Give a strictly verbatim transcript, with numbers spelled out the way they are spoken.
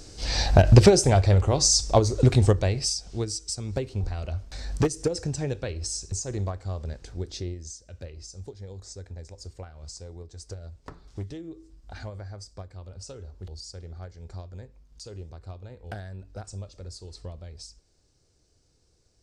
Uh, the first thing I came across, I was looking for a base, was some baking powder. This does contain a base, it's sodium bicarbonate, which is a base. Unfortunately, it also contains lots of flour, so we'll just, uh, we do, however, have bicarbonate of soda, which is sodium hydrogen carbonate, sodium bicarbonate, and that's a much better source for our base.